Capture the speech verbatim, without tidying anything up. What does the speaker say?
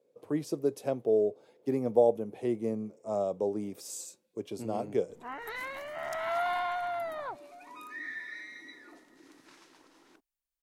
priests of the temple getting involved in pagan uh, beliefs, which is mm-hmm. not good.